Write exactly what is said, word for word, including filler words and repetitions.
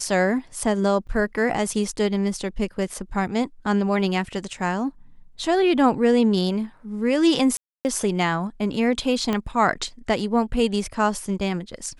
"Sir," said Lil Perker as he stood in Mister Pickwick's apartment on the morning after the trial, "surely you don't really mean, really and seriously now, an irritation apart, that you won't pay these costs and damages?"